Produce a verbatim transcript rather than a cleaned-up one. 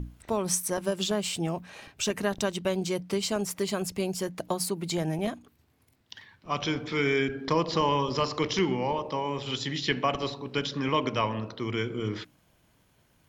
W Polsce we wrześniu przekraczać będzie tysiąc do tysiąca pięciuset osób dziennie? A czy to, co zaskoczyło, to rzeczywiście bardzo skuteczny lockdown, który